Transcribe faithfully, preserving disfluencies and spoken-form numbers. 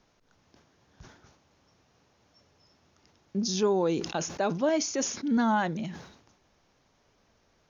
джой оставайся с нами